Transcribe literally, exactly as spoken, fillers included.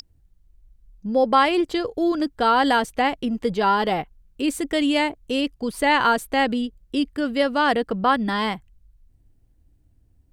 Mobile च हून काल आस्तै इंतजार ऐ इस करियै एह् कुसै आस्तै बी इक व्यवहारक ब्हान्ना ऐ।